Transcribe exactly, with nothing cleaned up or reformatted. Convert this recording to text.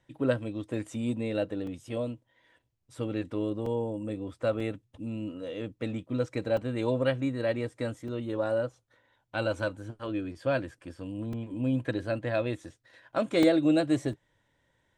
películas, me gusta el cine, la televisión. Sobre todo me gusta ver mm, eh, películas que traten de obras literarias que han sido llevadas a las artes audiovisuales, que son muy, muy interesantes a veces, aunque hay algunas decepciones.